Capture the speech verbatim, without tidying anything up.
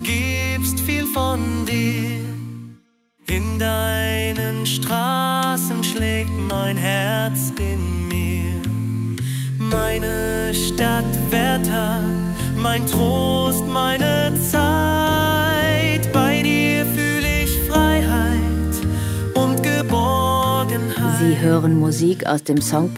gibst viel von dir. In deinen Straßen schlägt mein Herz in mir. Meine Stadtwärter, mein Trost, meine Zeit. Bei dir fühle ich Freiheit und Geborgenheit. Sie hören Musik aus dem Song